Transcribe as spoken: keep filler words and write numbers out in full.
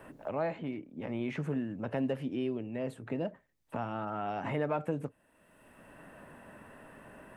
رايح ي- يعني يشوف المكان ده فيه ايه والناس وكده. فهنا بقى ابتدت